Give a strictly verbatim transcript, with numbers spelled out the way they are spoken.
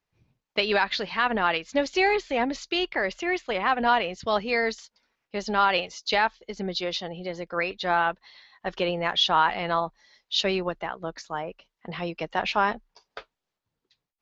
that you actually have an audience. No, seriously, I'm a speaker. Seriously, I have an audience. Well, here's here's an audience. Jeff is a magician. He does a great job of getting that shot, and I'll show you what that looks like and how you get that shot.